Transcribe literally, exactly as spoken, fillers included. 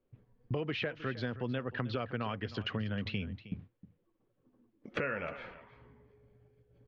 Boba for example, never comes up in August of twenty nineteen. Fair enough.